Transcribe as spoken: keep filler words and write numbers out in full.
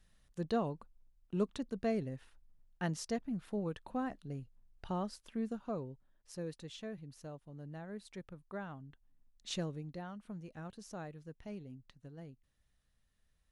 The dog looked at the bailiff, and stepping forward quietly, passed through the hole so as to show himself on the narrow strip of ground shelving down from the outer side of the paling to the lake.